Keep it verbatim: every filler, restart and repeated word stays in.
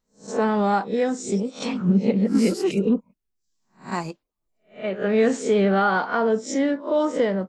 さんは、ヨッシーって呼んでるんですけど。はい。えっと、ヨッシーは、あの、中高生の